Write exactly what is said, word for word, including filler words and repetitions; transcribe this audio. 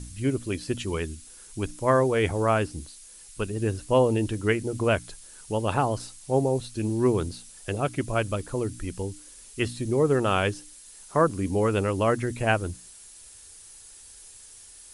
beautifully situated, with faraway horizons, but it has fallen into great neglect, while the house, almost in ruins and occupied by colored people, is to northern eyes hardly more than a larger cabin.